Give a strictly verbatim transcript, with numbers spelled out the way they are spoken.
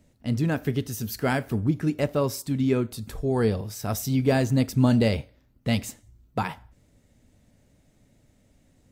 And do not forget to subscribe for weekly F L Studio tutorials. I'll see you guys next Monday. Thanks. Bye.